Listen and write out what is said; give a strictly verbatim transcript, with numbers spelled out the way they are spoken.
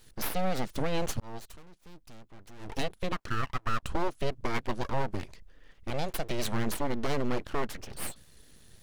A series of three-inch holes twenty feet deep were drilled eight feet apart about twelve feet back of the ore bank, and into these were inserted dynamite cartridges.